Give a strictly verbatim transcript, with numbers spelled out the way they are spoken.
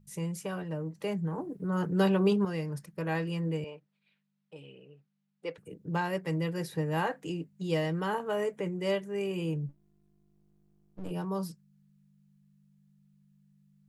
adolescencia o en la adultez, ¿no? No, no es lo mismo diagnosticar a alguien de, eh, de- va a depender de su edad y, y además va a depender de, digamos,